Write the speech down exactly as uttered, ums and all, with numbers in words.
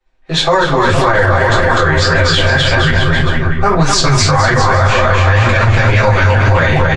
His hardwood fire very satisfactory, but with some dry brush, I make a yellow way.